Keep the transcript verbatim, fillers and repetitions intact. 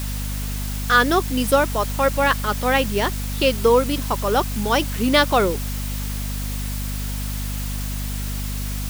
আনক নিজৰ পথৰ পৰা আঁতৰাই দিয়া সেই দৌৰবিদসকলক মই ঘৃণা কৰোঁ।